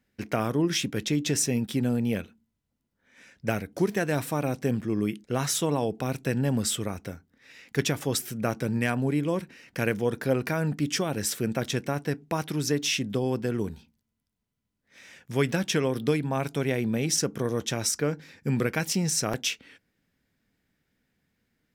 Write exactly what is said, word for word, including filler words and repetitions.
altarul și pe cei ce se închină în el. Dar curtea de afară a templului las-o la o parte nemăsurată, căci a fost dată neamurilor care vor călca în picioare sfânta cetate patruzeci și două de luni. Voi da celor doi martori ai mei să prorocească, îmbrăcați în saci,